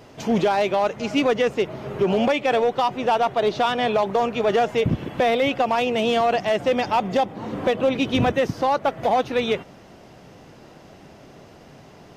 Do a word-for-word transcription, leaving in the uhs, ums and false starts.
छू जाएगा और इसी वजह से जो मुंबई कर है वो काफ़ी ज़्यादा परेशान है। लॉकडाउन की वजह से पहले ही कमाई नहीं है और ऐसे में अब जब पेट्रोल की कीमतें सौ तक पहुंच रही है